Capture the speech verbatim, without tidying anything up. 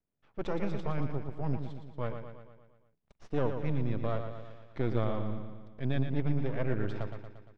Which I guess is fine for performance, but still pain in the butt, because um, and then even the editors have